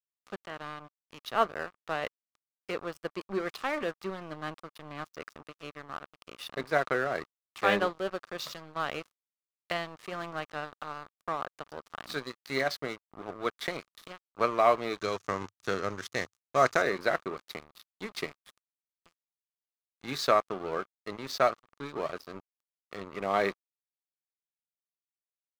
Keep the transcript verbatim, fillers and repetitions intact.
put that on each other, but it was the we were tired of doing the mental gymnastics and behavior modification. Exactly right. Trying and to live a Christian life and feeling like a, a fraud the whole time. So do you ask me what changed? Yeah. What allowed me to go from to understand? Well, I'll tell you exactly what changed. You changed. You sought the Lord, and you sought who He was, and and you know I.